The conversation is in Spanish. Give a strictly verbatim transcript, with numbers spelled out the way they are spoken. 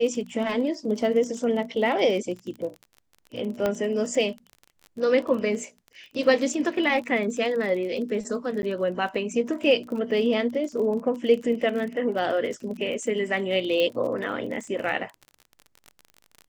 dieciocho años muchas veces son la clave de ese equipo. Entonces, no sé, no me convence. Igual yo siento que la decadencia del Madrid empezó cuando llegó Mbappé y siento que, como te dije antes, hubo un conflicto interno entre jugadores, como que se les dañó el ego, una vaina así rara.